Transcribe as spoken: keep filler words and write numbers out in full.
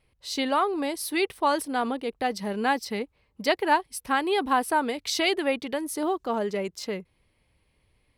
शिलांगमे sweet falls नामक एकटा झरना छै जकरा स्थानीय भाषामे क्षैद वेइटडेन सेहो कहल जाइत छै।